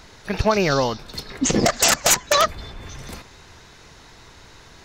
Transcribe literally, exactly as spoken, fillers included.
I'm a twenty year old.